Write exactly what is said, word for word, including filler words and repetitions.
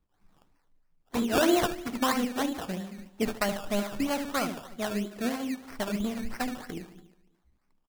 The earliest surviving writing is by Sophia Frank, the early seventeenth century.